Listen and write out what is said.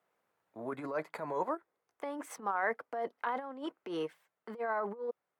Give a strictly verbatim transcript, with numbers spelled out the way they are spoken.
Would you like to come over? Thanks, Mark, but I don't eat beef. There are rules.